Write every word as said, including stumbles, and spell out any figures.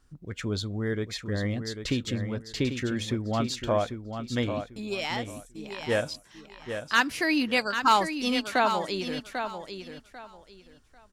which was a weird experience, a weird teaching experience, with teachers teaching who with once teachers taught who once me. Taught yes, me. Yes, yes, yes. I'm sure you never caused sure you any, never trouble caused any trouble either. Any trouble either.